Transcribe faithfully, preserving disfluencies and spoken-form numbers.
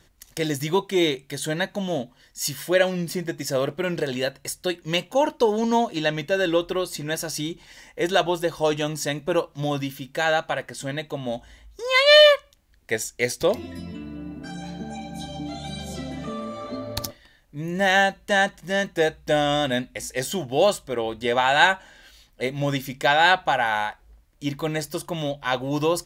que les digo que, que suena como si fuera un sintetizador, pero en realidad estoy, me corto uno y la mitad del otro, si no es así. Es la voz de Ho Young-seng, pero modificada para que suene como, que es esto. Es, es su voz, pero llevada, eh, modificada para ir con estos como agudos